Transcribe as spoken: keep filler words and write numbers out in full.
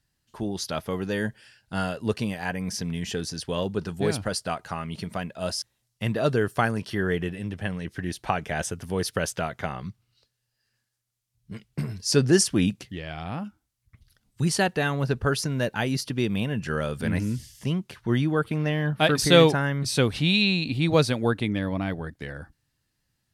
cool stuff over there. Uh, looking at adding some new shows as well. But the voice press dot com, you can find us and other finely curated, independently produced podcasts at the voice press dot com. So this week, yeah, we sat down with a person that I used to be a manager of, and mm-hmm. I think, were you working there for uh, a period so, of time? So he he wasn't working there when I worked there.